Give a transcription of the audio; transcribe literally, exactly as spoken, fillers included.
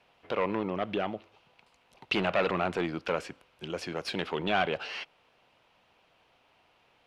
però noi non abbiamo piena padronanza di tutta la, la situazione fognaria.